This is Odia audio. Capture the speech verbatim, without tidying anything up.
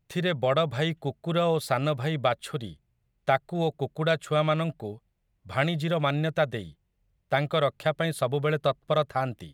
ଏଥିରେ ବଡ଼ଭାଇ କୁକୁର ଓ ସାନଭାଇ ବାଛୁରୀ ତାକୁ ଓ କୁକୁଡ଼ା ଛୁଆମାନଙ୍କୁ ଭାଣିଜୀର ମାନ୍ୟତା ଦେଇ, ତାଙ୍କ ରକ୍ଷା ପାଇଁ ସବୁବେଳେ ତତ୍ପର ଥାଆନ୍ତି ।